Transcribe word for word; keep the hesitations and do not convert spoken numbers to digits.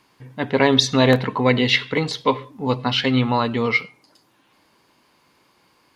Опираемся на ряд руководящих принципов в отношении молодежи.